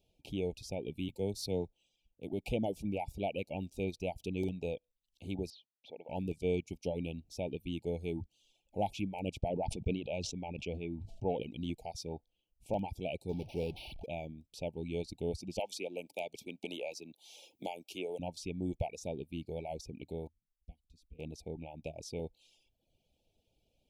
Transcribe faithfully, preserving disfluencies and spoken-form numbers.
Kyoto Celta Vigo. So it came out from The Athletic on Thursday afternoon that he was sort of on the verge of joining Celta Vigo, who are actually managed by Rafa Benitez, the manager who brought him to Newcastle from Atletico Madrid um, several years ago. So there's obviously a link there between Benitez and Manquillo, and obviously a move back to Celta Vigo allows him to go back to Spain, his homeland there. So